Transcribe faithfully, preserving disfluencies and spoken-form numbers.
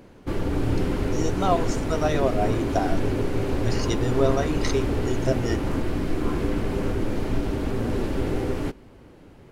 Un Mawrth fyddai orau i dad, felly fe wela i chi hyd hynny.